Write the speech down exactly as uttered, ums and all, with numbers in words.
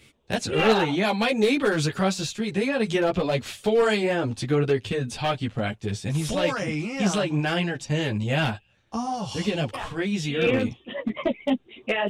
That's yeah. early. Yeah, my neighbors across the street, they got to get up at like four a.m. to go to their kids' hockey practice. And he's like he's like nine or ten. Yeah. Oh. They're getting up crazy early. Yeah,